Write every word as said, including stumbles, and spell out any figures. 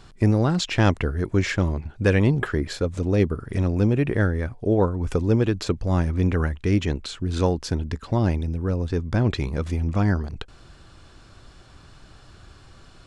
In the last chapter, it was shown that an increase of the labor in a limited area or with a limited supply of indirect agents results in a decline in the relative bounty of the environment.